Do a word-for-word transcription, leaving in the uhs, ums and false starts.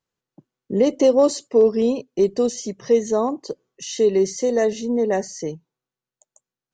L'hétérosporie est aussi présente chez les sélaginellacées.